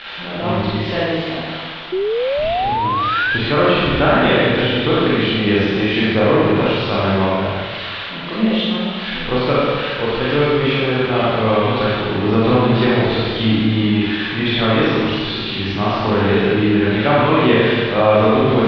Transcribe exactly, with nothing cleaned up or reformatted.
Надо специалиста. То есть, короче, питание – это же не только лишний вес, это еще и здоровье, это же самое главное. Ну, конечно. Просто вот хотелось бы еще, наверное, ну, так, затронуть тему все-таки и лишнего веса, потому что все-таки весна, скоро лето, и наверняка многие задумываются